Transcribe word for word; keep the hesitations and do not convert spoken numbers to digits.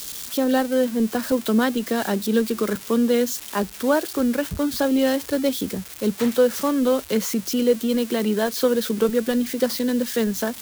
que hablar de desventaja automática, aquí lo que corresponde es actuar con responsabilidad estratégica. El punto de fondo es si Chile tiene claridad sobre su propia planificación en defensa